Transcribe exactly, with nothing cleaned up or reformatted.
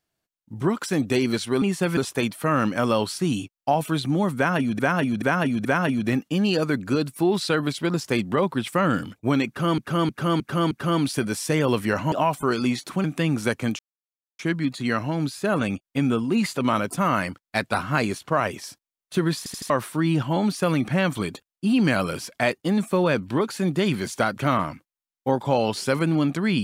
Brooks and Davis Real Estate Firm, L L C, offers more valued, valued, valued, valued than any other good full-service real estate brokerage firm. When it come, come, come, come, comes to the sale of your home, offer at least twenty things that contribute to your home selling in the least amount of time at the highest price. To receive our free home selling pamphlet, email us at info at brooks and davis dot com or call seven one three,